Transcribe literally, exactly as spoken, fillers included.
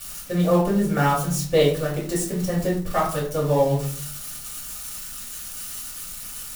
Then he opened his mouth and spake like a discontented prophet of old.